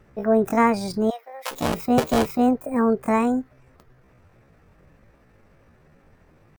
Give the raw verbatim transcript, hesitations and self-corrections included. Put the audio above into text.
Pegou em trajes negros, que em frente em frente a um trem